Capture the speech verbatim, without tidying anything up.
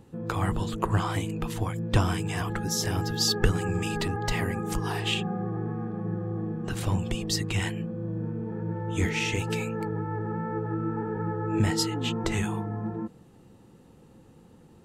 garbled crying before dying out with sounds of spilling meat and tearing flesh. The phone beeps again. You're shaking. Message two.